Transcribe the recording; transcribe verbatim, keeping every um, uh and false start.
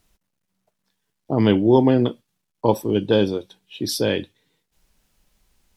"I'm a woman of the desert," she said.